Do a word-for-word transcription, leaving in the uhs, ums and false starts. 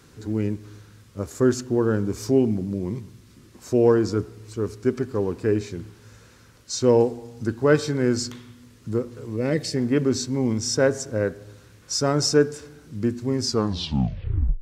between uh, first quarter and the full moon. Four is a sort of typical location. So the question is, the waxing gibbous moon sets at sunset between sunset